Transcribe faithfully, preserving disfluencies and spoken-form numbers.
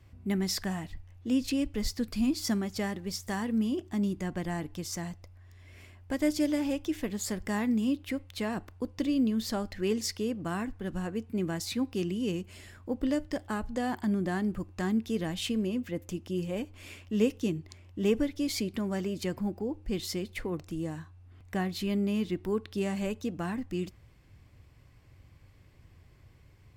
नमस्कार, लीजिए प्रस्तुत हैं समाचार विस्तार में अनीता बरार के साथ। पता चला है कि फेडरल सरकार ने चुपचाप उत्तरी न्यू साउथ वेल्स के बाढ़ प्रभावित निवासियों के लिए उपलब्ध आपदा अनुदान भुगतान की राशि में वृद्धि की है, लेकिन लेबर की सीटों वाली जगहों को फिर से छोड़ दिया। गार्जियन ने रिपोर्ट किया है कि बाढ़ पीड़ित